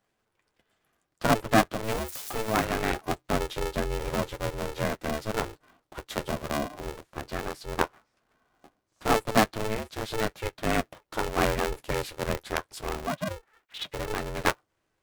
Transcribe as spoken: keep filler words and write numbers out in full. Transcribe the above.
트럼프 대통령은 그 관련해 어떤 진작이 이루어지고 있는지에 대해서는 구체적으로 언급하지 않았습니다. 트럼프 대통령이 자신의 트위터에 북한 관련 게시글을 작성한 것은 십일 일 말입니다.